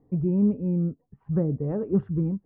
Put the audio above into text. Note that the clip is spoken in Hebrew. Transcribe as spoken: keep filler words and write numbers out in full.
מגיעים עם סוודר, יושבים.